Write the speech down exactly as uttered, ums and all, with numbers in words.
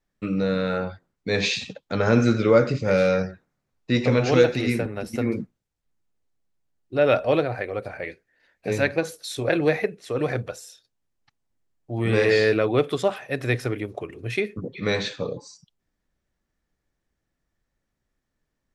آه، ماشي، انا هنزل دلوقتي فتيجي طب كمان بقول شويه، لك ايه، تيجي استنى تيجي استنى. ون- لا لا، اقول لك على حاجه اقول لك على حاجه. هسألك ايه. بس سؤال واحد، سؤال واحد بس. ماشي. ولو جاوبته صح انت تكسب اليوم كله، ماشي؟ ماشي خلاص.